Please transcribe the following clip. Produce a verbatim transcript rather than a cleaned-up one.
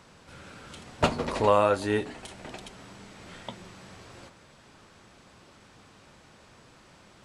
There's a closet.